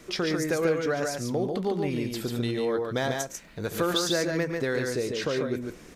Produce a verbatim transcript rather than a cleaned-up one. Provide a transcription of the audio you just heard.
Trades that would address multiple needs for the New York Mets. In the first segment, there is a trade with